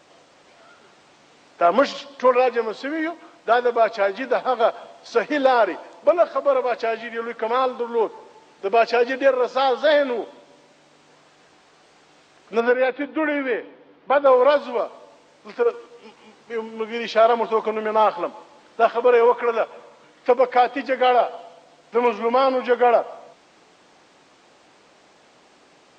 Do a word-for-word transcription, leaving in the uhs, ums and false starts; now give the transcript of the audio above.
دا موږ ټول راجمع سوي یو دا د باچاجي د هغه صحیح لارې بله خبره باچاجي ډېر لوی کمال درلود د باچاجي ډېر رسا ذهن و نظریاتي دوړې وې بده ورځ وه دلته ملګري اشاره مو ورته وکړه نوم یې نه اخلم دا خبره یې وکړله طبقاتي جګړه د مظلومانو جګړه